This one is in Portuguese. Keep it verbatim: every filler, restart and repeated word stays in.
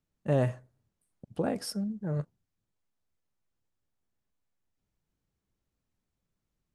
É, complexo, né?